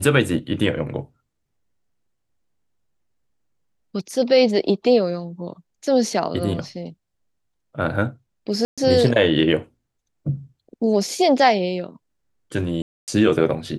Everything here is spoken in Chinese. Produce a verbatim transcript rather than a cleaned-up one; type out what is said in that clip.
这辈子一定有用过。我这辈子一定有用过，这么小的东西。嗯哼，不是，你现在也有。我现在也有。就你持有这个东西。